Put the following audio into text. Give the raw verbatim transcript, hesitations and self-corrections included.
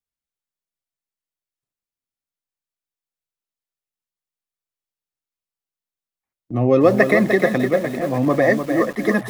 ما هو الواد ده كان كده، خلي بالك كده، ما هو ما بقاش دلوقتي كده في